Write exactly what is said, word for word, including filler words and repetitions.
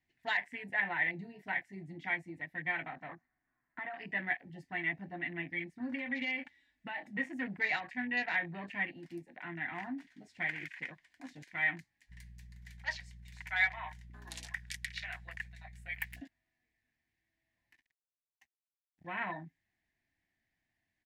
Flax seeds, I lied. I do eat flax seeds and chia seeds. I forgot about those. I don't eat them just plain. I put them in my green smoothie every day. But this is a great alternative. I will try to eat these on their own. Let's try these too. Let's just try them. Let's just, just try them all. Ooh, shut up. Look at the next thing. Wow.